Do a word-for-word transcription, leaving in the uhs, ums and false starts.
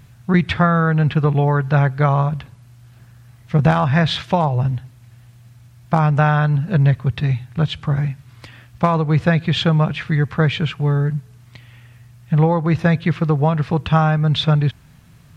Return unto the Lord thy God, for thou hast fallen by thine iniquity. Let's pray. Father, we thank you so much for your precious word. And Lord, we thank you for the wonderful time in Sunday